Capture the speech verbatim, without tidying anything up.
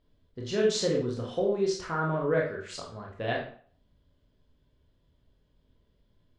The judge said it was the holiest time on record or something like that.